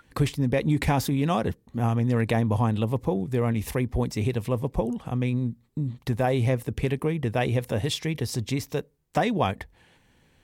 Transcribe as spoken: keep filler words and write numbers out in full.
Question about Newcastle United. I mean, they're a game behind Liverpool. They're only three points ahead of Liverpool. I mean, do they have the pedigree? Do they have the history to suggest that they won't